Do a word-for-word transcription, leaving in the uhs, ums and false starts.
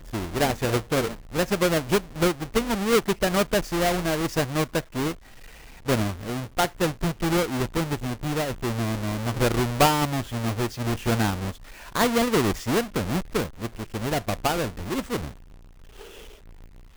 Sí, gracias, doctor. Gracias por... Yo tengo miedo que esta nota sea una de esas notas que, bueno, impacta el título y después en definitiva este, no, no, nos derrumbamos y nos desilusionamos. ¿Hay algo de cierto en esto? ¿Es que genera papada el teléfono?